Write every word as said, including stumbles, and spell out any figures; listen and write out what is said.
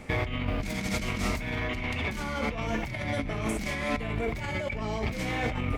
I walked in the mall, stand over by the wall where I could